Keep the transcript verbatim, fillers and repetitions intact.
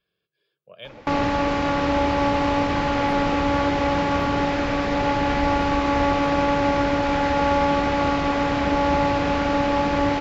Well, Animal